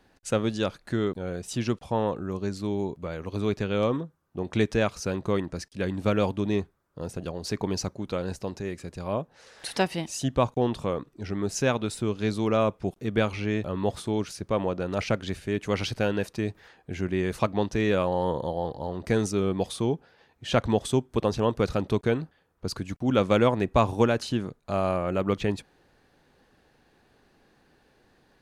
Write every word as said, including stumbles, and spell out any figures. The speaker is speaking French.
Ça veut dire que euh, si je prends le réseau, bah, le réseau Ethereum, donc l'Ether, c'est un coin parce qu'il a une valeur donnée, hein, c'est-à-dire on sait combien ça coûte à l'instant T, et cetera. Tout à fait. Si par contre, je me sers de ce réseau-là pour héberger un morceau, je sais pas moi, d'un achat que j'ai fait, tu vois, j'achète un N F T, je l'ai fragmenté en, en, en quinze morceaux, chaque morceau potentiellement peut être un token, parce que du coup, la valeur n'est pas relative à la blockchain.